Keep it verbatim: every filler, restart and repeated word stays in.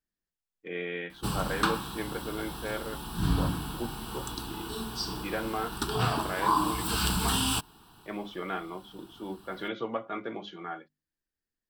Eh, sus arreglos siempre suelen ser acústicos y tiran más a atraer al público, que es más emocional, ¿no? Su- sus canciones son bastante emocionales.